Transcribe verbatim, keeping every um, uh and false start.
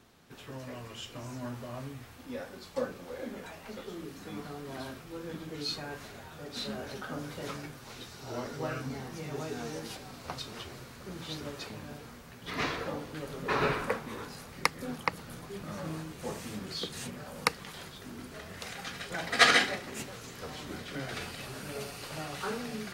Thrown on a stoneware body? Yeah, it's part of the way I get it. Actually, it's thrown on uh, what are they got? That's uh, a content uh, white, white now. Yeah, white leather. That's what you fourteen is sixteen hours. Right.